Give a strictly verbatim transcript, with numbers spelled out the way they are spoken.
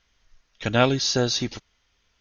Connelly says he